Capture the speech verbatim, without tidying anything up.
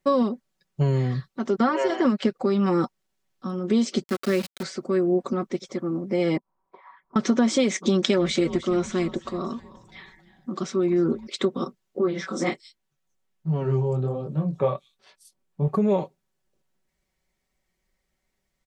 と、うん。あと男性でも結構今、あの、美意識高い人すごい多くなってきてるので、まあ、正しいスキンケアを教えてくださいとか、なんかそういう人が多いですかね。なるほど。なんか、僕も、